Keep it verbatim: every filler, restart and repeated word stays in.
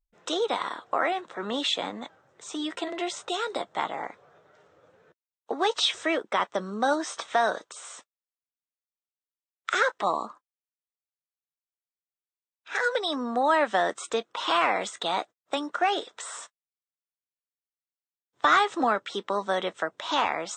data or information so you can understand it better. Which fruit got the most votes? Apple. How many more votes did pears get than grapes? Five more people voted for pears